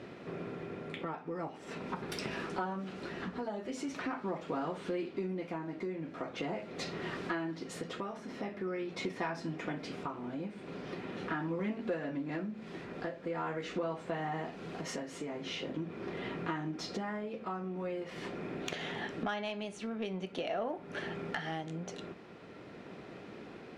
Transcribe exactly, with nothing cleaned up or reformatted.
Right, we're off. Um, hello, this is Pat Rodwell for the Unagana Guna project, and it's the twelfth of February two thousand twenty-five, and we're in Birmingham at the Irish Welfare Association, and today I'm with... My name is Ravinda Gill, and